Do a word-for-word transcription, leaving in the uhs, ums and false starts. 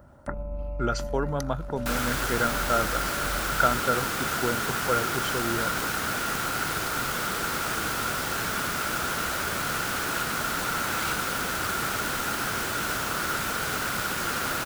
Las formas más comunes eran jarras, cántaros y cuencos para el uso diario.